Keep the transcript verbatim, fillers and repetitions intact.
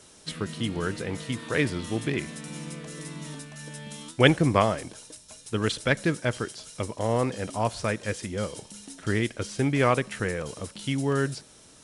for keywords and key phrases will be. When combined, the respective efforts of on- and off-site S E O create a symbiotic trail of keywords,